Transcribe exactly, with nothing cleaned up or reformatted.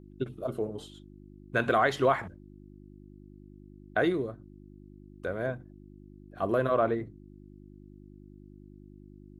ألف ونص. ده انت لو عايش لوحدك. ايوه. تمام. الله ينور عليك.